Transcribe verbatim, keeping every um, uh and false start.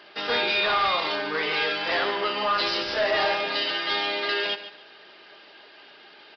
Freedom, remember what she said.